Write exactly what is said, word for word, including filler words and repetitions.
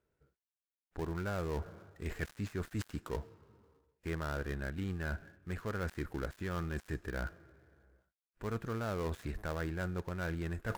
Por un lado, ejercicio físico, quema adrenalina, mejora la circulación, etcétera. Por otro lado, si está bailando con alguien, está